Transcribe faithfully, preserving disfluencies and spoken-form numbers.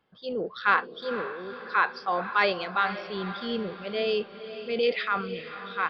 ที่หนูขาด ที่หนูขาดซ้อมไป อย่างเงี้ย บางซีนที่หนูไม่ได้ ไม่ได้ทำ อย่างเงี้ยค่ะ